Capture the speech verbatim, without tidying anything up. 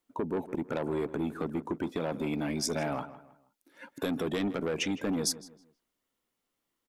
ako Boh pripravuje príchod vykupiteľa v dejinách Izraela. V tento deň prvé čítanie z